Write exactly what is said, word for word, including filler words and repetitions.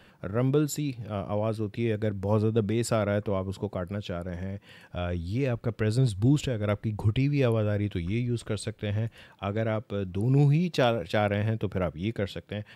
Rumble सी आवाज़ होती है। अगर बहुत ज़्यादा बेस आ रहा है तो आप उसको काटना चाह रहे हैं। ये आपका प्रेजेंस बूस्ट है। अगर आपकी घुटी हुई आवाज़ आ रही है तो ये यूज़ कर सकते हैं। अगर आप दोनों ही चाह चाह रहे हैं तो फिर आप ये कर सकते हैं।